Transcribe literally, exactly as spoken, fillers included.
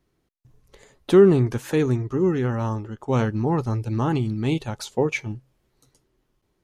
Turning the failing brewery around required more than the money in Maytag's fortune.